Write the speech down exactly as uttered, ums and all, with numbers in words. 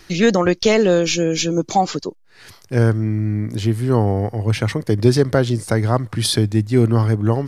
lieu dans lequel je, je me prends en photo. Euh, j'ai vu en, en recherchant que tu as une deuxième page Instagram plus dédiée au noir et blanc.